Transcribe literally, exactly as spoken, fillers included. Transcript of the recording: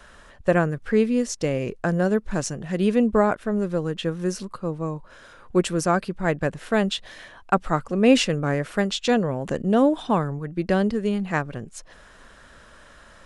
that on the previous day another peasant had even brought from the village of Vyslkovo, which was occupied by the French, a proclamation by a French general that no harm would be done to the inhabitants.